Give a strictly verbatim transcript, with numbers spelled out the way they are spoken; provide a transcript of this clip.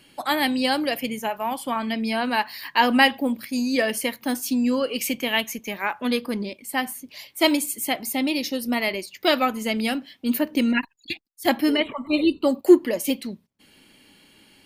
un ami homme lui a fait des avances, ou un ami homme a, a mal compris euh, certains signaux, et cetera, et cetera. On les connaît. Ça, ça met, ça, ça met les choses mal à l'aise. Tu peux avoir des amis hommes, mais une fois que tu es marié, ça peut mettre en péril ton couple, c'est tout.